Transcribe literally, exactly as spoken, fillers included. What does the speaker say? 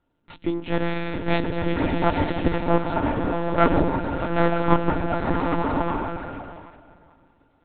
Spingere